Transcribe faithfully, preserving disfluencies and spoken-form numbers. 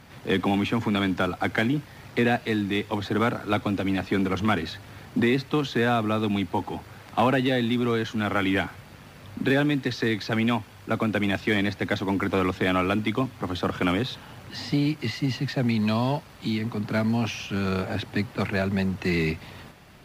eh, como misión fundamental a Cali era el de observar la contaminación de los mares. De esto se ha hablado muy poco. Ahora ya el libro es una realidad. ¿Realmente se examinó la contaminación, en este caso concreto del Océano Atlántico, profesor Genovés? Sí, sí se examinó y encontramos uh, aspectos realmente